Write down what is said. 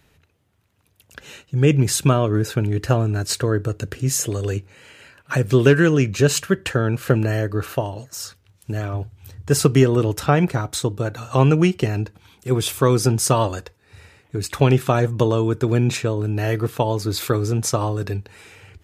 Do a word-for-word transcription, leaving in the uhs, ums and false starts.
You made me smile, Ruth, when you were telling that story about the peace lily. I've literally just returned from Niagara Falls. Now, this will be a little time capsule, but on the weekend, it was frozen solid. It was twenty-five below with the wind chill, and Niagara Falls was frozen solid. And